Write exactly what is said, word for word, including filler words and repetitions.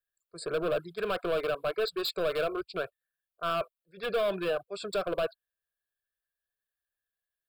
Bo'lsa bo'ladi. yigirma kilogramm bagaj, besh kilogramm ruchnoy. Video davomida ham qo'shimcha qilib aytib